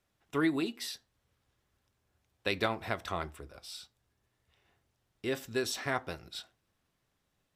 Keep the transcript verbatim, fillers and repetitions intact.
Three weeks? They don't have time for this. If this happens,